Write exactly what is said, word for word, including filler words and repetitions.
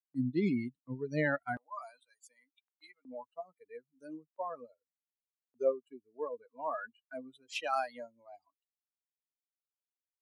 Indeed, over there I was, I think, even more talkative than with Barlow, though to the world at large I was a shy young lout.